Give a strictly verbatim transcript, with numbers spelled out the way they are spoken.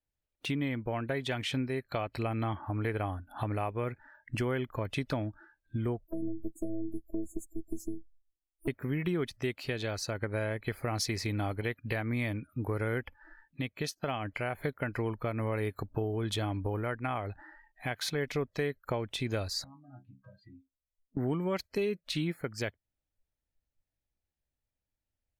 ਜਿਨੇ ਬੌਂਡਾਈ ਜੰਕਸ਼ਨ ਦੇ ਕਾਤਲਾਨਾ ਹਮਲੇ ਦੌਰਾਨ ਹਮਲਾਵਰ ਜੋਇਲ ਕੌਚੀ ਤੋਂ ਲੋਕਾਂ ਨੂੰ ਬਚਾਉਣ ਦੀ ਕੋਸ਼ਿਸ਼ ਕੀਤੀ ਸੀ। ਇੱਕ ਵੀਡੀਓ 'ਚ ਦੇਖਿਆ ਜਾ ਸਕਦਾ ਹੈ ਕਿ ਫਰਾਂਸੀਸੀ ਨਾਗਰਿਕ ਡੈਮੀਅਨ ਗੋਰਟ ਨੇ ਕਿਸ ਤਰ੍ਹਾਂ ਟ੍ਰੈਫਿਕ ਕੰਟਰੋਲ ਕਰਨ ਵਾਲੇ ਇੱਕ ਪੋਲ ਜਾਂ ਬੋਲਟ ਨਾਲ ਐਕਸਲੇਟਰ ਉੱਤੇ ਕੌਚੀ ਦਾ ਸਾਹਮਣਾ ਕੀਤਾ ਸੀ। ਵੂਲਵਰਥ ਦੇ ਚੀਫ ਐਗਜ਼ੈਕਟਿਵ